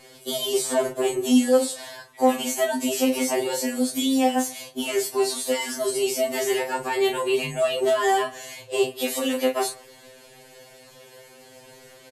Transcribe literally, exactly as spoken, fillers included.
y sorprendidos con esta noticia que salió hace dos días y después ustedes nos dicen desde la campaña, no miren, no hay nada, eh, ¿qué fue lo que pasó?